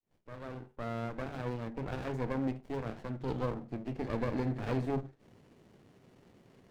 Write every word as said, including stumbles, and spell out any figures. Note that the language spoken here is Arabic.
طبعا فبقى هي هتبقى عايزة دم كتير عشان تقدر تديك الأداء اللي أنت عايزه.